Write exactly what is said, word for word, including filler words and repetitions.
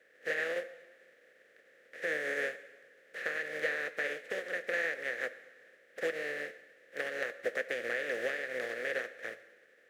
แล้วทานยาไปช่วงแรกๆเนี่ยครับคุณนอนหลับปกติไหมหรือว่ายังนอนไม่หลับครับ